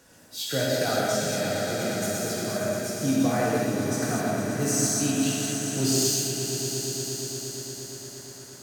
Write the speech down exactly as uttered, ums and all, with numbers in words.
stretched out his hand against his friends. He violated his covenant. His speech was